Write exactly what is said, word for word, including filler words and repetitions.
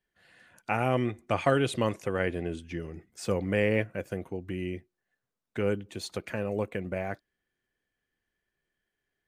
Um, the hardest month to write in is June. So May, I think, will be good just to kind of looking back